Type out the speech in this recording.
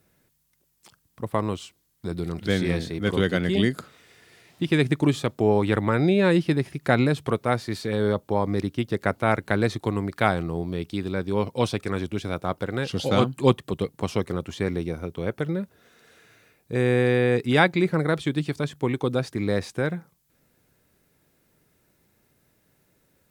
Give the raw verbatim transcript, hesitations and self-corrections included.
Προφανώς δεν τον ενθουσίασε η Δεν του έκανε κλικ. Είχε δεχτεί κρούσεις από Γερμανία, είχε δεχτεί καλές προτάσεις ε, από Αμερική και Κατάρ, καλές οικονομικά εννοούμε εκεί, δηλαδή ό, όσα και να ζητούσε θα τα έπαιρνε, ό,τι ποσό και να τους έλεγε θα το έπαιρνε. Ε, οι Άγγλοι είχαν γράψει ότι είχε φτάσει πολύ κοντά στη Λέστερ.